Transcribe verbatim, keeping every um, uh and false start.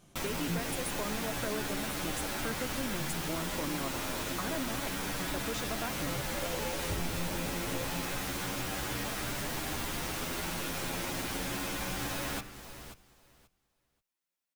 Baby Breakfast Formula Pro Advanced makes a perfectly mixed warm formula bottle automatic at the push of a button.